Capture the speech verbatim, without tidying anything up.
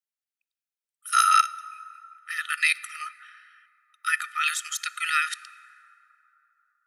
meillä niin kuin aika paljon semmoista kyläyhtä